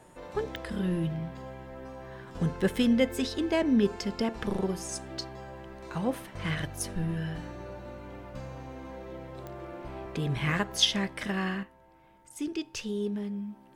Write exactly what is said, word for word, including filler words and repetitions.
und grün und befindet sich in der Mitte der Brust auf Herzhöhe. Dem Herzchakra sind die Themen